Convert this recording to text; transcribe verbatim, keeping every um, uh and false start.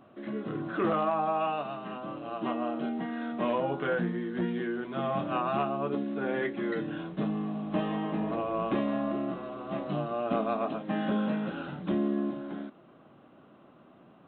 cry. Oh baby, you know how to say goodbye.